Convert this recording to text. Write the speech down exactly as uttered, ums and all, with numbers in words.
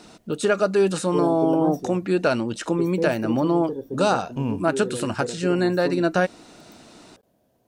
どちらかというとそのコンピューターの打ち込みみたいなものが、まあ、ちょっとそのはちじゅうねんだい的なタイ